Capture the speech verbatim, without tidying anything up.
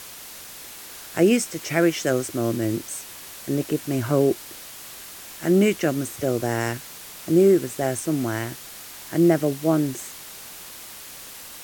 I used to cherish those moments, and they give me hope. I knew John was still there. I knew he was there somewhere, and never once